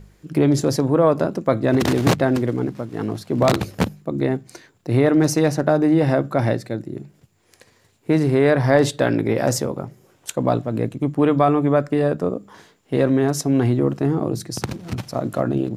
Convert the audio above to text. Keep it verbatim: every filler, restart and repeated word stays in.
ग्रेमिश से भूरा होता है तो पक जाने के लिए भी टेन ग्रे माने पक जाना। उसके बाल पक गए तो हेयर में से यह हटा दीजिए, हैव का हैज कर दीजिए, his hair has turn grey, ऐसे होगा उसका बाल पक गया। क्योंकि पूरे बालों की बात की जाए तो हेयर में यह सम नहीं जोड़ते हैं और उसके अकॉर्डिंग